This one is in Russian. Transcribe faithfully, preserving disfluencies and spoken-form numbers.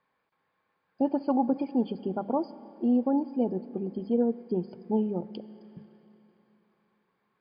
Это сугубо технический вопрос, и его не следует политизировать здесь, в Нью-Йорке.